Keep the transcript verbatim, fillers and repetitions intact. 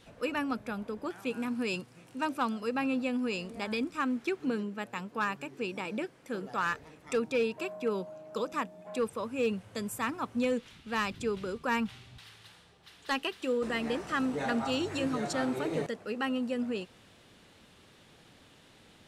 Ủy ban Mặt trận Tổ quốc Việt Nam huyện, Văn phòng Ủy ban Nhân dân huyện đã đến thăm, chúc mừng và tặng quà các vị đại đức, thượng tọa, trụ trì các chùa Cổ Thạch, chùa Phổ Hiền, Tịnh Xá Ngọc Như và chùa Bửu Quang. Tại các chùa đoàn đến thăm, đồng chí Dương Hồng Sơn, Phó Chủ tịch Ủy ban Nhân dân huyện